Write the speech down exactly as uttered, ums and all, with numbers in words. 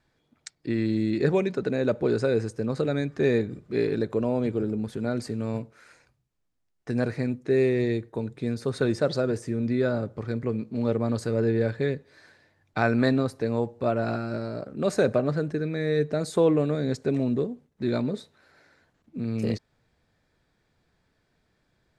Y es bonito tener el apoyo, ¿sabes? Este, no solamente eh, el económico, el emocional, sino tener gente con quien socializar, ¿sabes? Si un día, por ejemplo, un hermano se va de viaje, al menos tengo para, no sé, para no sentirme tan solo, ¿no? En este mundo, digamos. Mm, Sí.